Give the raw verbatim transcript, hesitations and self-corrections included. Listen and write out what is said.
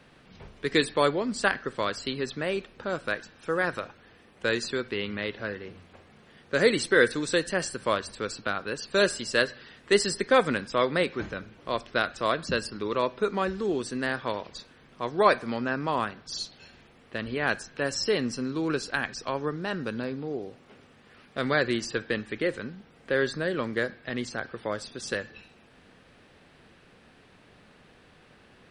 because by one sacrifice he has made perfect forever those who are being made holy. The Holy Spirit also testifies to us about this. First he says, "This is the covenant I will make with them. After that time, says the Lord, I'll put my laws in their heart. I'll write them on their minds." Then he adds, "Their sins and lawless acts I'll remember no more. And where these have been forgiven, there is no longer any sacrifice for sin."